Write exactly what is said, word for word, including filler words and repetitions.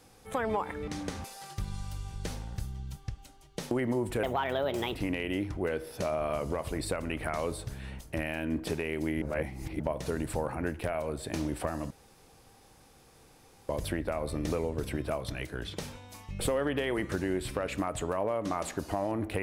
for more. We moved to Waterloo in nineteen eighty with uh, roughly seventy cows, and today we buy about thirty-four hundred cows, and we farm about three thousand, little over three thousand acres. So every day we produce fresh mozzarella, mascarpone,